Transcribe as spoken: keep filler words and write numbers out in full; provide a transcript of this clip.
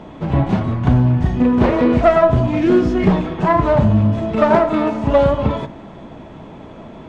Music on the floor.